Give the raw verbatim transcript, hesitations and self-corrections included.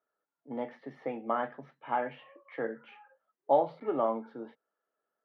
next to Saint Michael's Parish Church, also belonged to the family.